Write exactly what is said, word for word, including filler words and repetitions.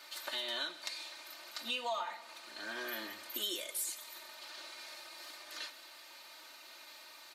I am? You are. Mm. He is.